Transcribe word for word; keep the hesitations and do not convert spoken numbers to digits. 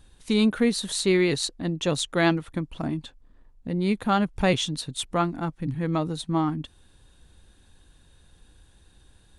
the increase of serious and just ground of complaint, a new kind of patience had sprung up in her mother's mind.